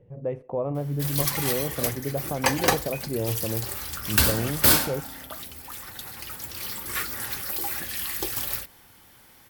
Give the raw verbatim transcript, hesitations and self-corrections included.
da escola na vida de uma criança, na vida da família daquela criança, né? Então, isso é